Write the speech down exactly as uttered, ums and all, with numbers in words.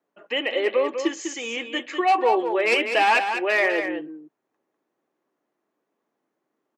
been able to see the trouble way back when.